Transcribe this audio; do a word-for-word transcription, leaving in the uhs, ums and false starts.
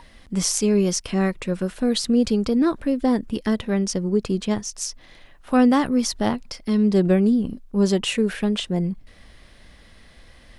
The serious character of a first meeting did not prevent the utterance of witty jests, for in that respect M. de Bernis was a true Frenchman.